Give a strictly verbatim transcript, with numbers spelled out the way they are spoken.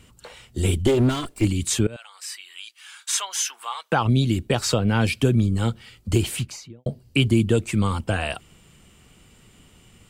Les déments et les tueurs en série sont souvent parmi les personnages dominants des fictions et des documentaires.